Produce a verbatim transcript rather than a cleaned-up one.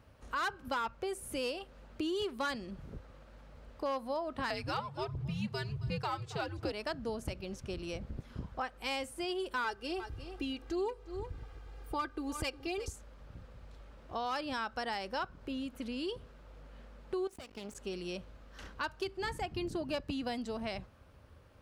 अब वापस से पी वन को वो उठाएगा और पी वन पे काम चालू करेगा दो सेकंड्स के लिए, और ऐसे ही आगे P to for two seconds, और यहाँ पर आएगा पी थ्री टू सेकंड्स के लिए। अब कितना सेकंड्स हो गया पी वन जो है,